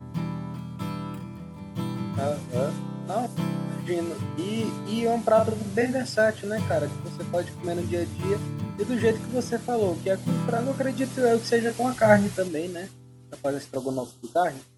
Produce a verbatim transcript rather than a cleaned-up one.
Uh, uh, não, imagino. E, e é um prato bem versátil, né, cara? Que você pode comer no dia a dia. E do jeito que você falou, que é com frango, acredito eu que seja com a carne também, né? Você faz estrogonofe de carne?